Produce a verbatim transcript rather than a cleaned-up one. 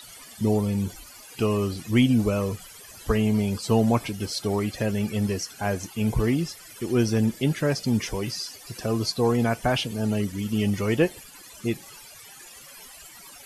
Nolan does really well framing so much of the storytelling in this as inquiries. It was an interesting choice to tell the story in that fashion, and I really enjoyed it. It